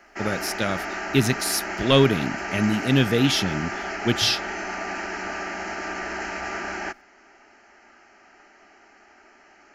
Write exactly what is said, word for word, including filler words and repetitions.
all that stuff is exploding, and the innovation, which